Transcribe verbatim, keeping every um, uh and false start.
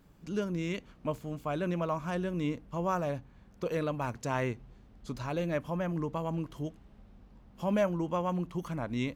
เรื่องนี้มาฟูมไฟเรื่องนี้มาร้องไห้เรื่องนี้เพราะว่าอะไรตัวเองลำบากใจสุดท้ายเลยไงพ่อแม่มึงรู้ป่ะว่ามึงทุกข์พ่อแม่มึงรู้ป่ะว่ามึงทุกข์ขนาดนี้